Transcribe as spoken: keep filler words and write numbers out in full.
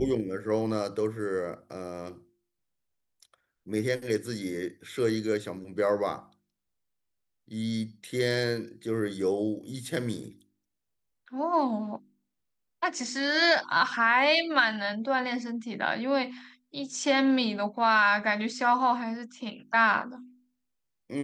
游泳的时候呢，都是呃每天给自己设一个小目标儿吧，一天就是游一千米。哦，那其实啊还蛮能锻炼身体的，因为一千米的话，感觉消耗还是挺大的。